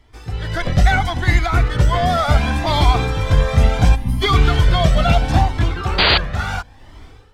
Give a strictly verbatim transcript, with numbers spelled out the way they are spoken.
It could never be like it was before. You don't know what I'm talking about.